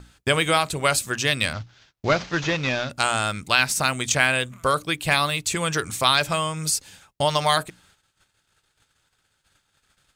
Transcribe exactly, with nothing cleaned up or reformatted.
Then we go out to West Virginia. West Virginia, um, last time we chatted, Berkeley County, two hundred five homes on the market.